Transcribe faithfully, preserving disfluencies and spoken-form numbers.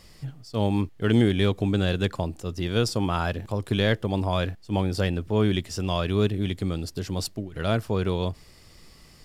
som gjør det mulig å kombinere det kvantitative som er kalkulert, og man har, som Magnus er inne på, ulike scenarioer, ulike mønster som man sporer der for å